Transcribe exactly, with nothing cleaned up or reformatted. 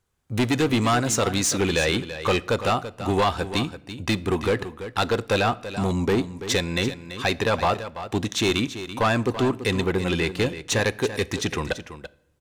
വിവിധ വിമാന സർവീസുകളിലായി കൊൽക്കത്ത, ഗുവാഹത്തി, ദിബ്രുഗഡ്, അഗർത്തല, മുംബൈ, ചെന്നൈ, ഹൈദരാബാദ്, പുതുച്ചേരി, കോയമ്പത്തൂർ എന്നിവിടങ്ങളിലേക്ക് ചരക്ക് എത്തിച്ചിട്ടുണ്ട്.